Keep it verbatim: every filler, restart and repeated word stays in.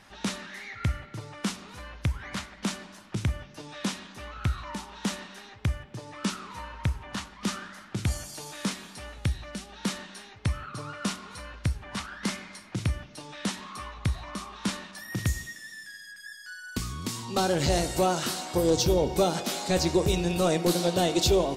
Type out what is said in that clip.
말을 해봐, 보여줘봐. 가지고 있는 너의 모든 걸 나에게 줘.